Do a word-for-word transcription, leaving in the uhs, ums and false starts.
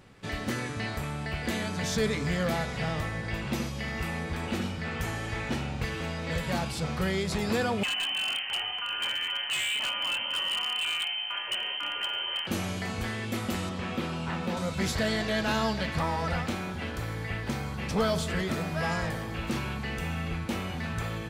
Kansas City, here I come. They got some crazy little I'm gonna be standing on the corner, twelfth street and Vine.